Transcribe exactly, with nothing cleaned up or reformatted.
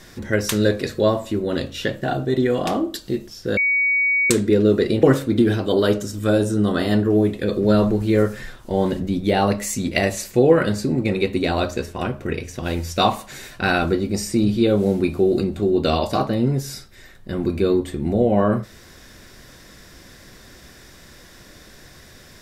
in-person look as well if you want to check that video out. It's uh, would be a little bit. Of course, we do have the latest version of Android uh, available here on the Galaxy S four, and soon we're going to get the Galaxy S five. Pretty exciting stuff. Uh, but you can see here when we go into the settings and we go to more,